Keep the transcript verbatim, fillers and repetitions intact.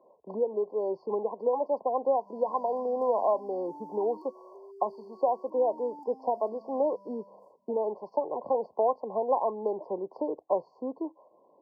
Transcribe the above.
lige om lidt, Simon. Jeg har glædet mig til at snakke om det her, fordi jeg har mange meninger om øh, hypnose. Og så synes jeg også, at det her, det, det tapper ligesom ned i, i noget interessant omkring sport, som handler om mentalitet og psyke.